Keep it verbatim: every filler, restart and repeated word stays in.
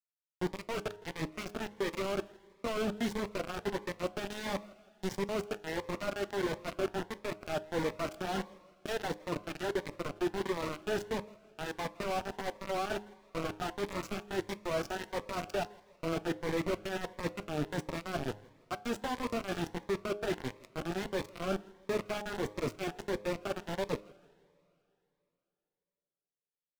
Hicimos en el piso inferior todo un piso terráqueo que no tenía. Hicimos eh, una red de los múltiples para colocación de las porterías de microfútbol y baloncesto. Además que vamos a probar colocando un sintético a esa importancia con lo que el colegio queda prácticamente estrenario. Aquí estamos en el Instituto Técnico, con una inversión cercana a los trescientos setenta millones